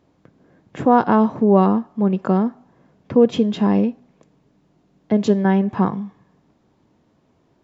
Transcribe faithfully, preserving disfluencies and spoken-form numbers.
Chua Ah Huwa Monica Toh Chin Chye and Jernnine Pang